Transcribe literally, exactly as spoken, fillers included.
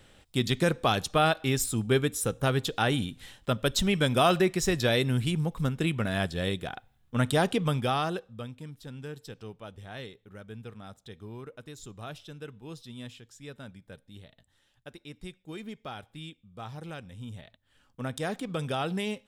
ਕਿ ਜੇਕਰ ਭਾਜਪਾ ਇਸ ਸੂਬੇ ਵਿੱਚ ਸੱਤਾ ਵਿੱਚ ਆਈ ਤਾਂ ਪੱਛਮੀ ਬੰਗਾਲ ਦੇ ਕਿਸੇ ਜਾਏ ਨੂੰ ਹੀ ਮੁੱਖ ਮੰਤਰੀ ਬਣਾਇਆ ਜਾਏਗਾ। ਉਨ੍ਹਾਂ ਕਿਹਾ ਕਿ ਬੰਗਾਲ ਬੰਕਿਮ ਚੰਦਰ ਚਟੋਪਾਧਿਆਏ, ਰਵਿੰਦਰਨਾਥ ਟੈਗੋਰ ਅਤੇ ਸੁਭਾਸ਼ ਚੰਦਰ ਬੋਸ ਜਿਹੀਆਂ ਸ਼ਖਸੀਅਤਾਂ ਦੀ ਧਰਤੀ ਹੈ ਅਤੇ ਇੱਥੇ ਕੋਈ ਵੀ ਭਾਰਤੀ ਬਾਹਰਲਾ ਨਹੀਂ ਹੈ। ਉਨ੍ਹਾਂ ਕਿਹਾ ਕਿ ਬੰਗਾਲ ਨੇ